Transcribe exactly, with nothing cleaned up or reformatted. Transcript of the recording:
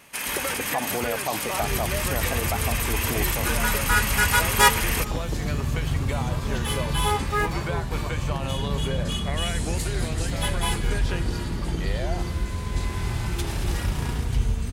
Pump all air, pump it back up, circle it back onto the pool. The blessing of the fishing gods here, so we'll be back with fish on in a little bit. All right, we'll do. I'd like to promise fishing. Yeah.